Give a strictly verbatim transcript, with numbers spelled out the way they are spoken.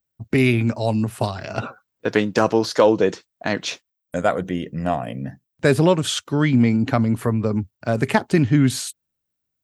being on fire. They're being double scolded. Ouch. Uh, that would be nine. There's a lot of screaming coming from them. Uh, the captain, who's